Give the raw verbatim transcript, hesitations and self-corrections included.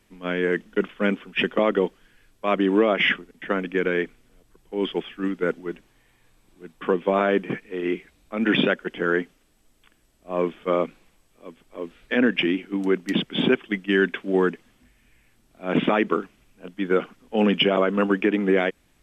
my uh, good friend from Chicago, Bobby Rush. We've been trying to get a, a proposal through that would would provide a undersecretary of, uh, of of energy who would be specifically geared toward uh, cyber. That'd be the only job. I remember getting the idea